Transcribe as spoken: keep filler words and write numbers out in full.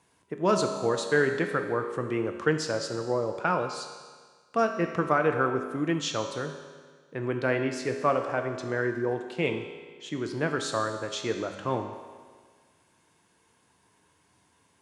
It was, of course, very different work from being a princess in a royal palace, but it provided her with food and shelter, and when Dionysia thought of having to marry the old king, she was never sorry that she had left home.